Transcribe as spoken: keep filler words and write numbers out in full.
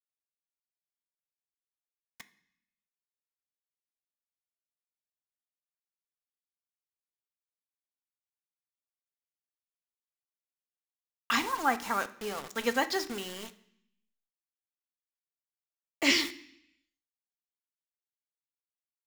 I don't like how it feels. Like, is that just me?